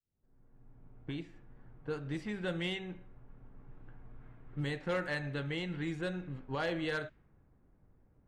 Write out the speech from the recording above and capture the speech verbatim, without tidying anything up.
piece. So this is the main method and the main reason why we are